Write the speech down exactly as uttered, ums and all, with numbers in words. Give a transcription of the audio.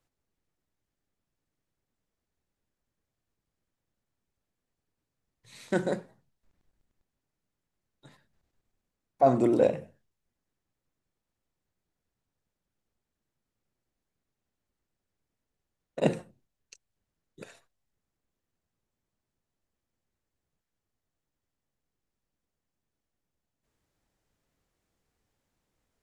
الحمد لله.